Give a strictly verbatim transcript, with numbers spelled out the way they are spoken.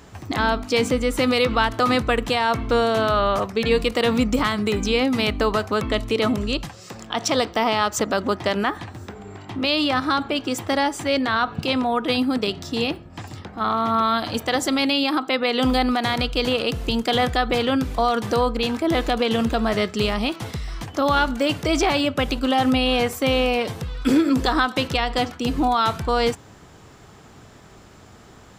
आप जैसे जैसे मेरी बातों में पढ़ के आप वीडियो की तरफ भी ध्यान दीजिए, मैं तो बक बक करती रहूँगी, अच्छा लगता है आपसे बक बक करना। मैं यहाँ पे किस तरह से नाप के मोड़ रही हूँ देखिए। इस तरह से मैंने यहाँ पे बैलून गन बनाने के लिए एक पिंक कलर का बैलून और दो ग्रीन कलर का बैलून का मदद लिया है। तो आप देखते जाइए पर्टिकुलर मैं ऐसे कहाँ पे क्या करती हूँ आपको